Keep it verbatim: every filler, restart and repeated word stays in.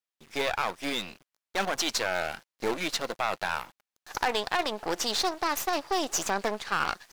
约奥运。央广记者刘玉秋的报道。二零二零国际盛大赛会即将登场，